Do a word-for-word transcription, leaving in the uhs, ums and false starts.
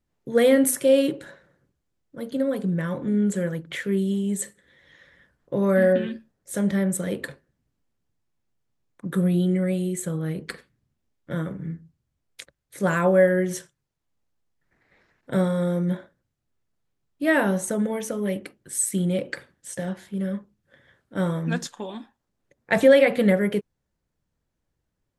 landscape, like, you know, like mountains or like trees, or Mm-hmm. sometimes like greenery, so like um flowers. Um, yeah, so more so like scenic stuff, you know. Um, That's cool. I feel like I could never get